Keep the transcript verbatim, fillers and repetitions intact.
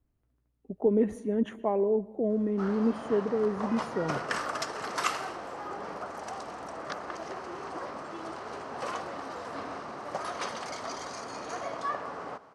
O comerciante falou com o menino sobre a exibição.